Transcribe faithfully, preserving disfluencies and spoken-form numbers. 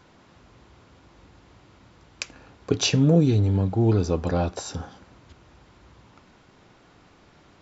почему я не могу разобраться